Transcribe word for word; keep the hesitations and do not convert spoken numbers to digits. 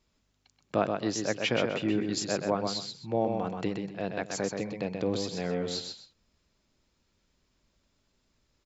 but its actual appeal is at once more mundane and exciting than those scenarios.